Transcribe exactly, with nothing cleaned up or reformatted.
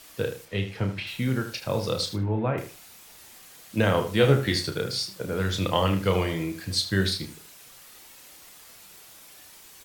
that a computer tells us we will like. Now, the other piece to this, there's an ongoing conspiracy